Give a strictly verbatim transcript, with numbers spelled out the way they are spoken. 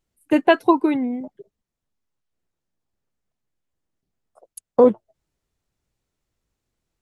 Peut-être pas trop connu. Ok.